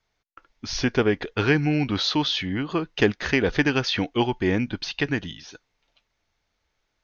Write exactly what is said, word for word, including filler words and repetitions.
C'est avec Raymond de Saussure qu'elle crée la Fédération européenne de psychanalyse.